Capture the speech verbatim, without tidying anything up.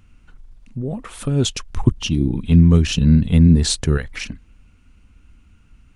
What first put you in motion in this direction?